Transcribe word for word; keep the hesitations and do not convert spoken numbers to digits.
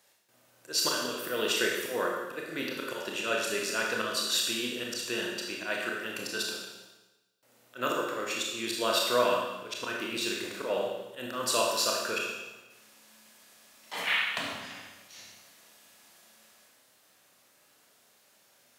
This might look fairly straightforward, but it can be difficult to judge the exact amounts of speed and spin to be accurate and consistent. Another approach is to use less draw, which might be easier to control, and bounce off the side cushion.